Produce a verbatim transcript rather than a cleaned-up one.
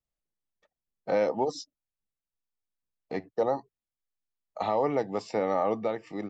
آه بص، الكلام هقول لك، بس انا هرد عليك في